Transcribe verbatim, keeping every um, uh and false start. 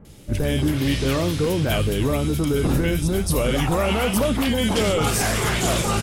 They do meet their uncle, now they run a delivery business, fighting crime and smoking in dust.